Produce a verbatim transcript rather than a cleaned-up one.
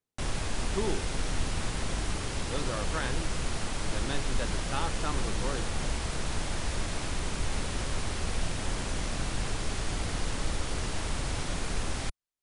Cool. Those are our friends. As I mentioned at the top, Thomas LaTour.